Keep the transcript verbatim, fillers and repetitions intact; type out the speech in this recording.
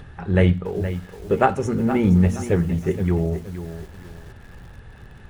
label, but that doesn't mean necessarily that you're